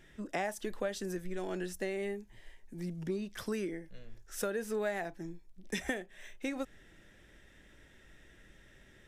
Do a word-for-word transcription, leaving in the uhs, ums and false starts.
Ask your questions if you don't understand. Be clear. Mm. So this is what happened. He was